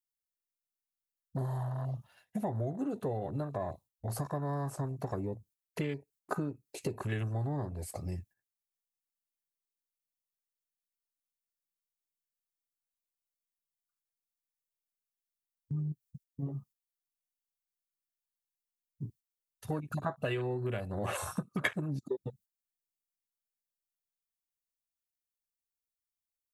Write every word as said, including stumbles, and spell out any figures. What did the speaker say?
ああ、やっぱ潜ると、なんか、お魚さんとか寄ってく、来てくれるものなんですかね。うん。うん。通りかかったよぐらいの感じで。